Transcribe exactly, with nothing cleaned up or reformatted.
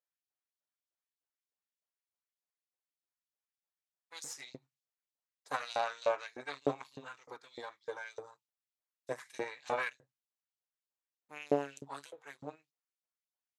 Pues sí, o sea, la la verdad que tengo un un respeto muy amplio, la verdad. Este, a ver, mm, otra pregunta.